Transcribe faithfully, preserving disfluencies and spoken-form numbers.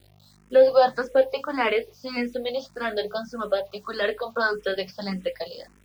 Los huertos particulares siguen suministrando el consumo particular con productos de excelente calidad.